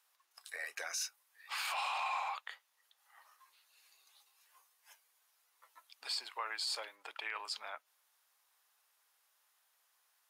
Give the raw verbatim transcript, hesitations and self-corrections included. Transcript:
Yeah, he does. Fuck. This is where he's saying the deal, isn't it?